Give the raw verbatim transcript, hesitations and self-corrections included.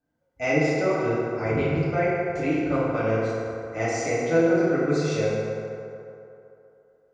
Aristotle identified three components as central to the proposition.